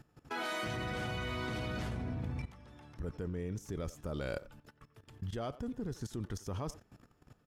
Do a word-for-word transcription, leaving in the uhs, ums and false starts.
ප්‍රථමයෙන් සිරස්තල ජාත්‍යන්තර සිසුන්ට සහ